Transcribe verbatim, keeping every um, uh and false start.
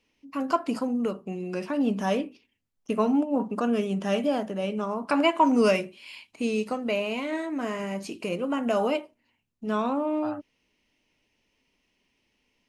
thăng cấp thì không được người khác nhìn thấy, chỉ có một con người nhìn thấy, thế là từ đấy nó căm ghét con người. Thì con bé mà chị kể lúc ban đầu ấy, nó À,